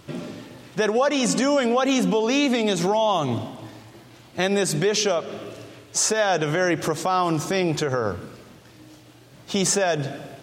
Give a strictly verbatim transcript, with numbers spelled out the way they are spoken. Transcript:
that what he's doing, what he's believing is wrong. And this bishop said a very profound thing to her. He said,